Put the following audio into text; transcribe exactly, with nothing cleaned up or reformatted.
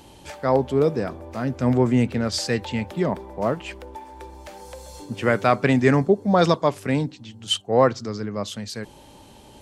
ficar a altura dela, tá? Então, vou vir aqui nessa setinha aqui, ó, corte. A gente vai estar aprendendo um pouco mais lá para frente de, dos cortes, das elevações certas.